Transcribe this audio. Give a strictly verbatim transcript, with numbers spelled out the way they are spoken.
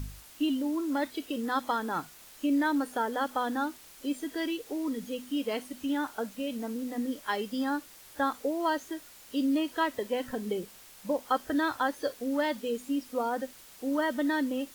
कि लून मर्च किन्ना पाना, किन्ना मसाला पाना। इस करी हून जेह्की रैस्पियां अग्गे नमीं नमीं आई दियां तां ओह् अस इन्ने घट्ट गै खंदे। बो अपना अस उ'ऐ देसी सोआद उ'ऐ बनाने